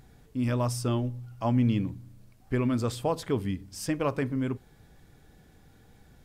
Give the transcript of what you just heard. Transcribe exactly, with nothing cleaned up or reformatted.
em relação ao menino. Pelo menos as fotos que eu vi, sempre ela está em primeiro